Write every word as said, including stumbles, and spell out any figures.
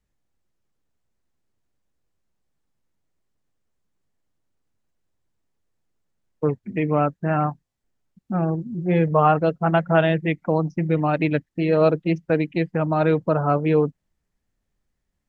तो सही बात है। आप अ, ये बाहर का खाना खाने से कौन सी बीमारी लगती है और किस तरीके से हमारे ऊपर हावी होती